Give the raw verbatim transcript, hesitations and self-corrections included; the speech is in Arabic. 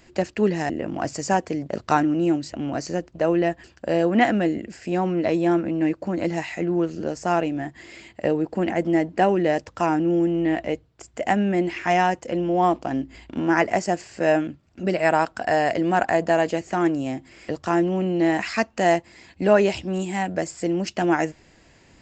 تفتوا لها المؤسسات القانونية ومؤسسات الدولة، ونأمل في يوم من الأيام أنه يكون لها حلول صارمة، ويكون عندنا دولة قانون تأمن حياة المواطن. مع الأسف بالعراق المرأة درجة ثانية، القانون حتى لو يحميها بس المجتمع